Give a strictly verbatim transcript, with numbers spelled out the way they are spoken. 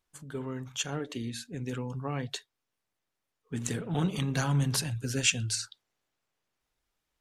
Self-governed charities in their own right, with their own endowments and possessions.